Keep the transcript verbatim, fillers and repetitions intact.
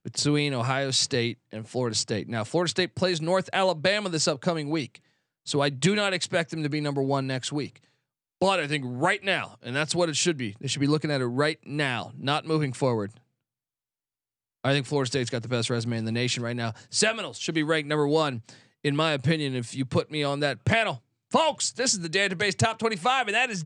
between Ohio State and Florida State. Now, Florida State plays North Alabama this upcoming week, so I do not expect them to be number one next week. But I think right now, and that's what it should be, they should be looking at it right now, not moving forward. I think Florida State's got the best resume in the nation right now. Seminoles should be ranked number one, in my opinion, if you put me on that panel. Folks, this is the Database Top twenty-five, and that is